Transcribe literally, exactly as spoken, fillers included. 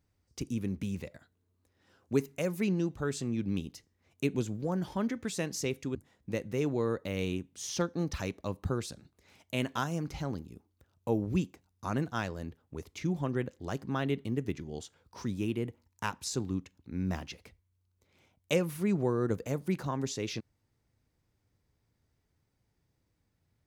to even be there. With every new person you'd meet, it was one hundred percent safe to that they were a certain type of person. And I am telling you, a week on an island with two hundred like-minded individuals created absolute magic. Every word of every conversation